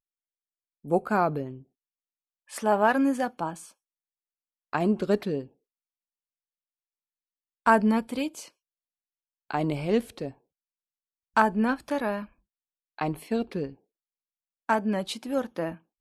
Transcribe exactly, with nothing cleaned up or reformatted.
Vokabeln. Словарный запас. Ein Drittel. Одна треть. Eine Hälfte. Одна вторая. Ein Viertel. Одна четвертая.